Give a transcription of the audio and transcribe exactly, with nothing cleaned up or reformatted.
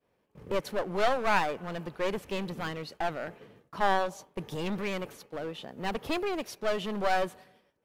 It's what Will Wright, one of the greatest game designers ever, calls the Cambrian explosion. Now, the Cambrian explosion was